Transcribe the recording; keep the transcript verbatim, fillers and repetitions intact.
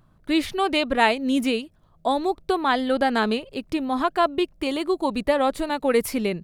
কৃষ্ণদেব রায় নিজেই অমুক্তমাল্যদা নামে একটি মহাকাব্যিক তেলুগু কবিতা রচনা করেছিলেন।